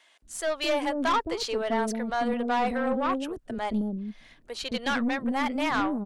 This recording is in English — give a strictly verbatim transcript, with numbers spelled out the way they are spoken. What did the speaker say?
Sylvia had thought that she would ask her mother to buy her a watch with the money, but she did not remember that now.